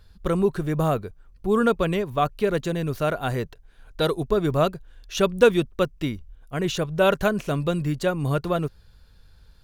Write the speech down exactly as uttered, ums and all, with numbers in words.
प्रमुख विभाग पूर्णपणे वाक्यरचनेनुसार आहेत, तर उपविभाग शब्दव्युत्पत्ती आणि शब्दार्थांसंबंधीच्या महत्त्वानुसार.